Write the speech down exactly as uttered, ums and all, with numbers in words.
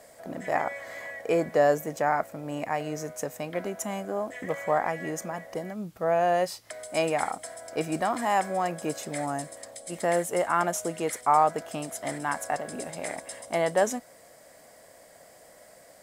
about. It does the job for me. I use it to finger detangle before I use my denim brush. And y'all, if you don't have one, get you one, because it honestly gets all the kinks and knots out of your hair. And it doesn't